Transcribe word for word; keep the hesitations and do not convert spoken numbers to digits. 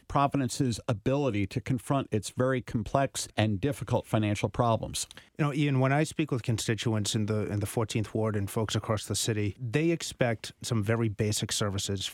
Providence's ability to confront its very complex and difficult financial problems. You know, Ian, when I speak with constituents in the in the fourteenth Ward and folks across the city, they expect some very basic services